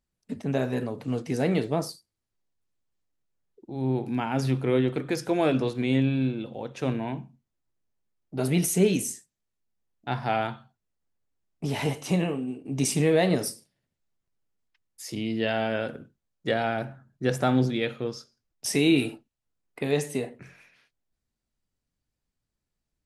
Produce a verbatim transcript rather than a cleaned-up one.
que tendrá de no- unos diez años más. Uh, más, yo creo. Yo creo que es como del dos mil ocho, ¿no? Dos mil seis. Ajá. Ya, ya tiene un- diecinueve años. Sí, ya, ya, ya estamos viejos. Sí, qué bestia.